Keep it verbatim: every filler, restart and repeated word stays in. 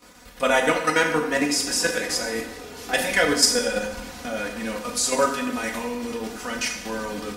but I don't remember many specifics. I, I think I was, uh, uh, you know, absorbed into my own little crunched world of